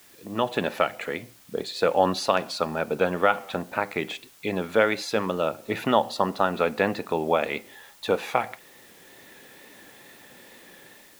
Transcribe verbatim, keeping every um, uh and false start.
not in a factory, basically, so on site somewhere, but then wrapped and packaged in a very similar, if not sometimes identical way to a factory.